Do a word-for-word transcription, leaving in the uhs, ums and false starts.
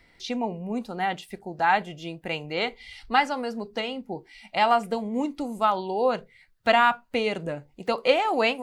estimam muito, né, a dificuldade de empreender, mas ao mesmo tempo elas dão muito valor para a perda. Então eu, hein,